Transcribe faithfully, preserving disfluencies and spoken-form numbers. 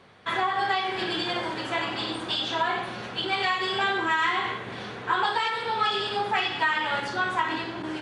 Lahat po tayo pinili na tubig sa refilling station. Tingnan natin, ma'am, ha? Ang magkano po ngayon yung five gallons? Ma'am, sabi niyo po